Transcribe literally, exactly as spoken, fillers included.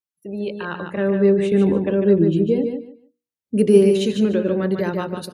a okrajově už jenom okrajové výživě, kdy všechno dohromady dává prostě